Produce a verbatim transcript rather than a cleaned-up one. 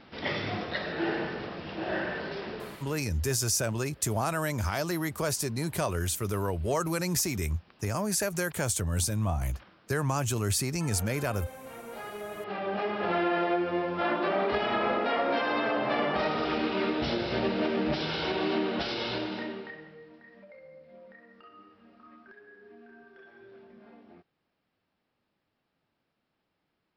Assembly and disassembly to honoring highly requested new colors for their award-winning seating, they always have their customers in mind. Their modular seating is made out of